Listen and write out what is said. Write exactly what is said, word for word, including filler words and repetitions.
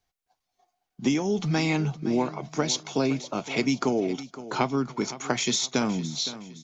The old man wore a breastplate of heavy gold, covered with precious stones.